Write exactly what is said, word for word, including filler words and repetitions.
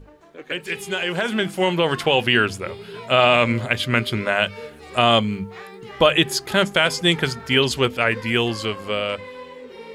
Okay. It's, it's not. It hasn't been formed over twelve years, though. Um, I should mention that. Um, but it's kind of fascinating because it deals with ideals of uh,